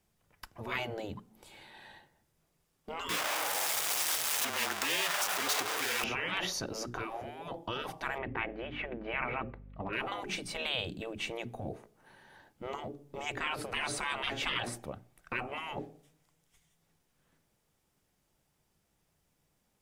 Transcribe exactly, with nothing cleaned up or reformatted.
войны. Просто поражаешься, за кого авторы методичек держат, ладно, учителей и учеников. Ну, мне кажется, даже свое начальство. Одно